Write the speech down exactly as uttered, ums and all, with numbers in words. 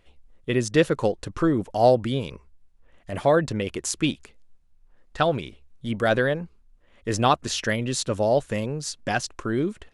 It is difficult to prove all being, and hard to make it speak. Tell me, ye brethren, is not the strangest of all things best proved?